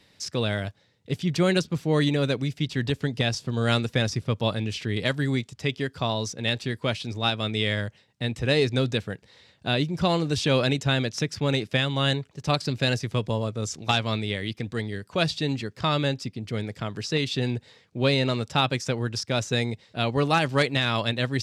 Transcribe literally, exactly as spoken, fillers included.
Scalera. If you've joined us before, you know that we feature different guests from around the fantasy football industry every week to take your calls and answer your questions live on the air, and today is no different. Uh, you can call into the show anytime at six one eight fan line to talk some fantasy football with us live on the air. You can bring your questions, your comments, you can join the conversation, weigh in on the topics that we're discussing. Uh, we're live right now, and every